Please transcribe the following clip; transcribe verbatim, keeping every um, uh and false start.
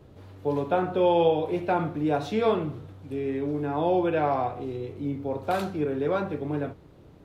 Por lo tanto, esta ampliación de una obra eh, importante y relevante como es la